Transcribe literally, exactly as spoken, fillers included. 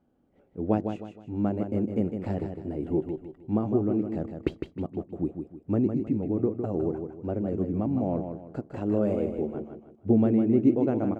wach mane en en kar Nairobi ma hulo ni kar pi ma okwe mane ipimo godo aora mar Nairobi mamol kakalo e boma boma ni nigi oganda